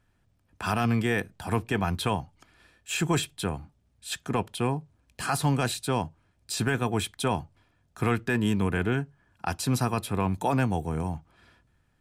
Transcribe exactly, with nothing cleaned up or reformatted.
바라는 게 더럽게 많죠. 쉬고 싶죠. 시끄럽죠. 다 성가시죠. 집에 가고 싶죠. 그럴 땐 이 노래를 아침 사과처럼 꺼내 먹어요.